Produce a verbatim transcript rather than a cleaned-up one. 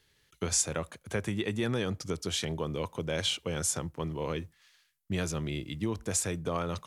összerak. Tehát így egy ilyen nagyon tudatos ilyen gondolkodás olyan szempontból, hogy mi az, ami így jót tesz egy dalnak,